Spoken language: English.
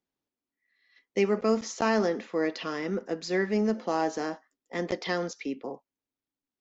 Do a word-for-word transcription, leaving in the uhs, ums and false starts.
They were both silent for a time, observing the plaza and the townspeople.